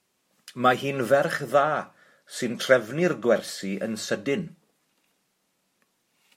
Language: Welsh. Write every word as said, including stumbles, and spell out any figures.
Mae hi'n ferch dda sy'n trefnu'r gwersi yn sydyn.